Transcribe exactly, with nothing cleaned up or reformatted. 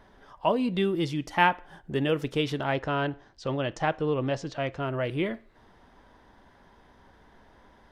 All you do is you tap the notification icon. So I'm going to tap the little message icon right here.